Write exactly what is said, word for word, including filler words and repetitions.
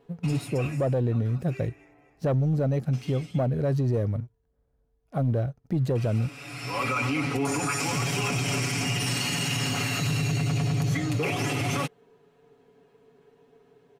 मिसरल बादायलायनायनि थाखाय जामुं जानाय खान्थियाव मानो राजि जायामोन? आं दा पिज्जा जानो